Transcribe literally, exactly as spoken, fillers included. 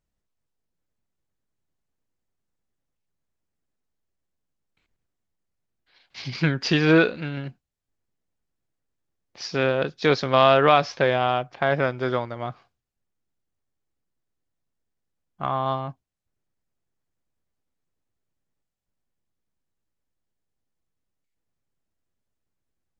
其实，嗯，是就什么 Rust 呀、Python 这种的吗？啊，